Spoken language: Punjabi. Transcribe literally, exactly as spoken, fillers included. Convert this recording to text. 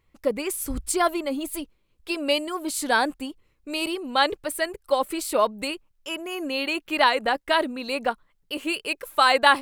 ਕਦੇ ਸੋਚਿਆ ਵੀ ਨਹੀਂ ਸੀ ਕੀ ਮੈਨੂੰ ਵਿਸ਼ਰਾਂਤੀ ਮੇਰੀ ਮਨਪਸੰਦ ਕੌਫੀ ਸ਼ਾਪ ਦੇ ਇੰਨੇ ਨੇੜੇ ਕਿਰਾਏ ਦਾ ਘਰ ਮਿਲੇਗਾ ਇਹ ਇੱਕ ਫਾਇਦਾ ਹੈ!